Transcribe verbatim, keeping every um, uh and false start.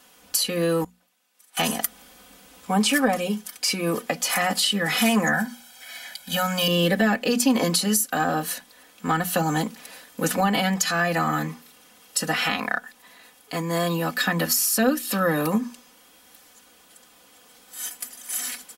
to hang it. Once you're ready to attach your hanger, you'll need about eighteen inches of monofilament with one end tied on to the hanger. And then you'll kind of sew through